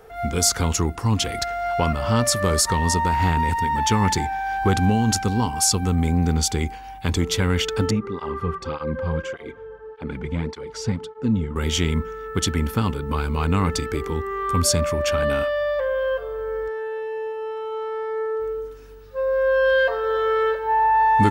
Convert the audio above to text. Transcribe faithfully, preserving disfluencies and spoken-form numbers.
This cultural project won the hearts of those scholars of the Han ethnic majority who had mourned the loss of the Ming dynasty and who cherished a deep love of Tang poetry, and they began to accept the new regime, which had been founded by a minority people from central China. The